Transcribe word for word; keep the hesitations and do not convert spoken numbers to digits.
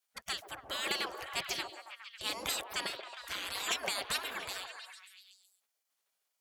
ഫുട്ബോളിലും ക്രിക്കറ്റിലും എന്റെ അച്ഛന് ധാരാളം നേട്ടങ്ങളുണ്ടായി.